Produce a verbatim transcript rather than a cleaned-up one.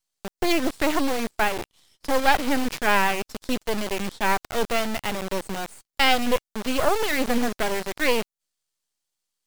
big family fight to let him try to keep the knitting shop open and in business. And the only reason his brothers agree